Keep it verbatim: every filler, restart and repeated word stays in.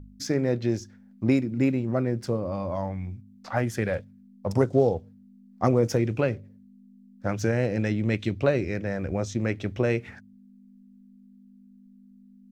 sitting there just leading, leading, running into a, um, how you say that? A brick wall. I'm gonna tell you to play. You know what I'm saying? And then you make your play. And then once you make your play,